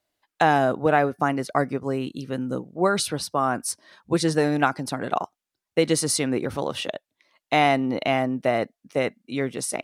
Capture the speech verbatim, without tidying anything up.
uh, what I would find is arguably even the worst response, which is that they're not concerned at all. They just assume that you're full of shit and and that that you're just saying